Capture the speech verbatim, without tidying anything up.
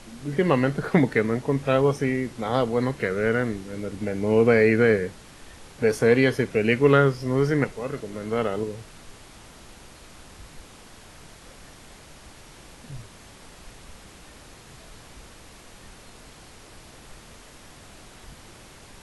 Últimamente como que no he encontrado así nada bueno que ver en, en el menú de ahí de, de series y películas. No sé si me puedo recomendar algo.